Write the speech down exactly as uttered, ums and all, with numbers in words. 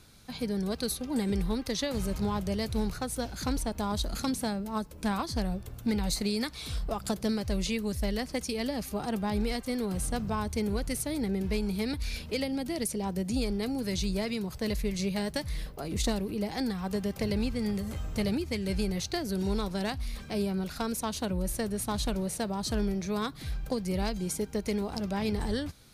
واحد وتسعين منهم تجاوزت معدلاتهم خمسة عشر من عشرين، وقد تم توجيه ثلاثة آلاف وأربعمائة وسبعة وتسعين من بينهم إلى المدارس الإعدادية النموذجية بمختلف الجهات. ويشار إلى أن عدد التلاميذ التلاميذ الذين اجتازوا المناظرة أيام الخامس عشر والسادس عشر والسابع عشر من جوع قدر بستة وأربعين ألف